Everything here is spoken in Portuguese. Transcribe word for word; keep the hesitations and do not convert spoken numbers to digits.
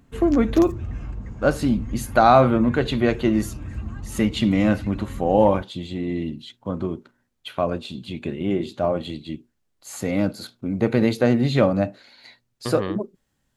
Foi muito, assim, estável. Nunca tive aqueles sentimentos muito fortes de, de quando te fala de, de igreja e tal, de, de centros, independente da religião, né? Só- Uhum.